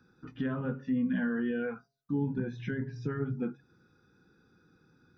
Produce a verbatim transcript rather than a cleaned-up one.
Gallatin Area School District serves the town.